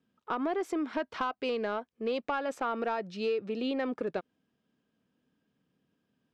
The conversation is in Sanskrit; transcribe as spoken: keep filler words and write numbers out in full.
अमरसिंहथापेन नेपालसाम्राज्ये विलीनं कृतम्।